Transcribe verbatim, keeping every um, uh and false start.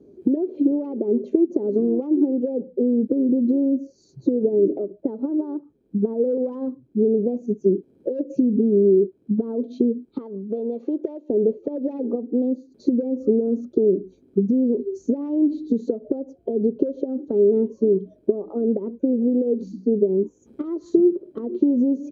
No fewer than three thousand one hundred indigenous students of Tafawa Balewa University, A T B U, Bauchi, have benefited from the federal government student loan scheme designed to support education financing for underprivileged students. ASUU accuses